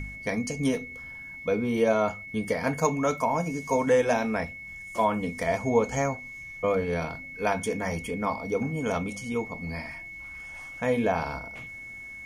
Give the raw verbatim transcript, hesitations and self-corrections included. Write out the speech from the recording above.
gánh trách nhiệm. Bởi vì uh, những kẻ ăn không nó có những cái cô đê la này, còn những kẻ hùa theo rồi uh, làm chuyện này chuyện nọ giống như là Michio Phạm Ngà hay là